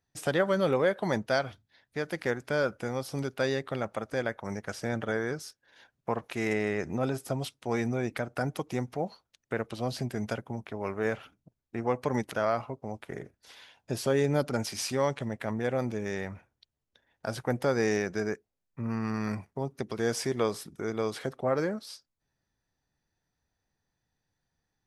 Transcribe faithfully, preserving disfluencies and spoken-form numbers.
Estaría bueno, lo voy a comentar. Fíjate que ahorita tenemos un detalle con la parte de la comunicación en redes, porque no le estamos pudiendo dedicar tanto tiempo, pero pues vamos a intentar como que volver. Igual por mi trabajo, como que estoy en una transición que me cambiaron de, haz cuenta de, de, de, mm, ¿cómo te podría decir? Los, de los headquarters.